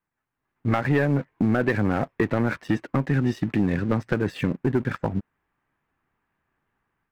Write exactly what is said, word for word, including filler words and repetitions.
Marianne Maderna est un artiste interdisciplinaire d'installation et de performance.